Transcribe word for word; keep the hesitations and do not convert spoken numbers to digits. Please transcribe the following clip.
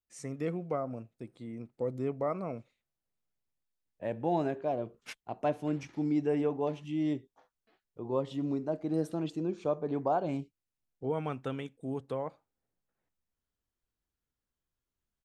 Sem derrubar, mano. Tem que. Não pode derrubar, não. É bom, né, cara? Rapaz, falando de comida aí, eu gosto de. Eu gosto de muito daquele restaurante que tem no shopping ali, o Bahrein. Pô, mano, também curto, ó.